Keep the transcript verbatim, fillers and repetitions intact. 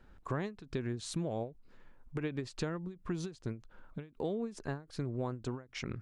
Granted, it is small, but it is terribly persistent, and it always acts in one direction.